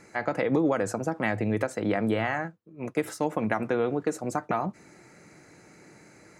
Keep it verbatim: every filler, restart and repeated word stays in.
ta có thể bước qua được song sắt nào thì người ta sẽ giảm giá cái số phần trăm tương ứng với cái song sắt đó.